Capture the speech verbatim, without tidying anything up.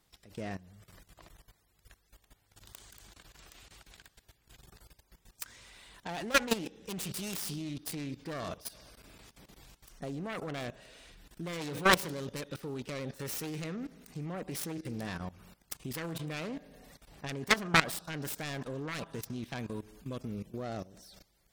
again. Uh, let me introduce you to God. Uh, you might want to lower your voice a little bit before we go in to see him. He might be sleeping now. He's old, you know, and he doesn't much understand or like this newfangled modern world.